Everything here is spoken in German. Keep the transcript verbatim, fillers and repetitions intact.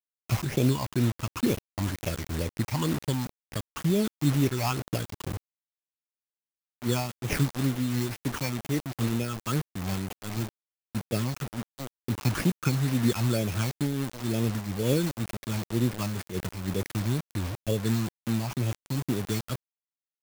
Das ist ja nur auf dem Papier, haben sich Leute gesagt. Wie kann man vom Papier in die reale Pleite kommen? Ja, das sind eben die Spezialitäten von der Bankenwand. Also die Banken, im Prinzip könnten die die Anleihen halten, wie lange sie wollen, und sozusagen irgendwann das Geld dafür wieder kriegen. Aber wenn massenhaft Kunden ihr Geld